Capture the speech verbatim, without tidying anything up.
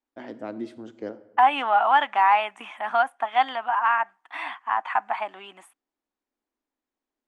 عادي، ما عنديش مشكلة. ايوه وارجع عادي. هو استغل بقى، قعد قعد حبه حلوين.